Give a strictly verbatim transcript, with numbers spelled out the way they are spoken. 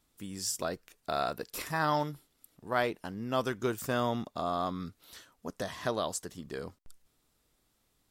Movies like uh, The Town, right? Another good film. Um, what the hell else did he do?